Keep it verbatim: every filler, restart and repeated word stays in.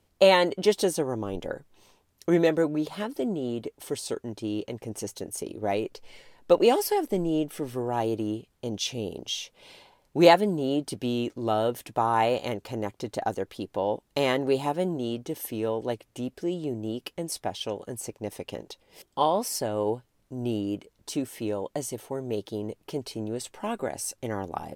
And just as a reminder, remember, we have the need for certainty and consistency, right? But we also have the need for variety and change. We have a need to be loved by and connected to other people, and we have a need to feel like deeply unique and special and significant. Also need to feel as if we're making continuous progress in our lives.